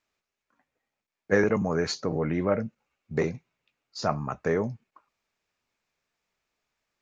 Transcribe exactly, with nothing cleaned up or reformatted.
Pedro Modesto Bolívar, B. San Mateo.